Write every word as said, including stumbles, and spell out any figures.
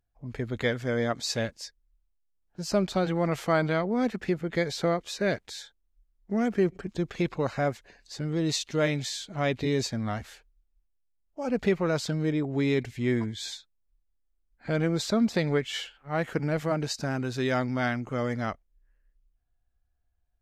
when people get very upset. And sometimes you want to find out, why do people get so upset? Why do people have some really strange ideas in life? Why do people have some really weird views? And it was something which I could never understand as a young man growing up.